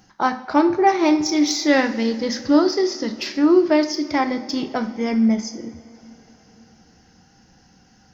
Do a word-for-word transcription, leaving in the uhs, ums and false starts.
A comprehensive survey discloses the true versatility of their method.